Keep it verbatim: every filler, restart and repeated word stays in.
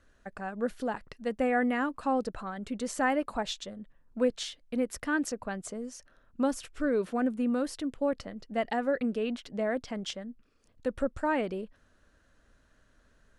America reflect that they are now called upon to decide a question which, in its consequences, must prove one of the most important that ever engaged their attention, the propriety